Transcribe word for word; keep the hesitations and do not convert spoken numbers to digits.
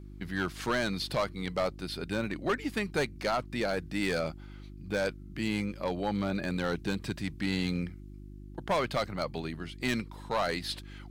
of your friends talking about this identity. Where do you think they got the idea that being a woman and their identity being, we're probably talking about believers in Christ,